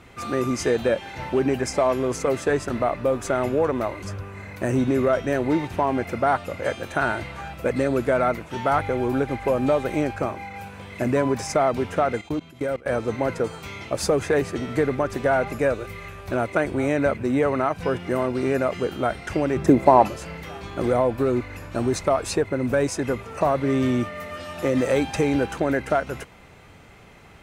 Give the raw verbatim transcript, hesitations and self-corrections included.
Man, he said that we need to start a little association about bug sound watermelons. And he knew right then we were farming tobacco at the time. But then we got out of tobacco, we were looking for another income. And then we decided we'd try to group together as a bunch of association, get a bunch of guys together. And I think we ended up, the year when I first joined, we ended up with like twenty-two farmers. And we all grew, and we started shipping them basically to probably in the eighteen or twenty tractor